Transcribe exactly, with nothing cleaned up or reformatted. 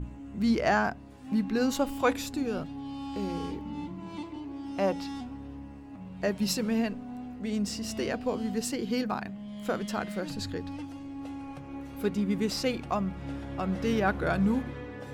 vi er, vi er blevet så frygtstyret, øh, at, at vi simpelthen vi insisterer på, at vi vil se hele vejen, før vi tager det første skridt. Fordi vi vil se, om, om det, jeg gør nu,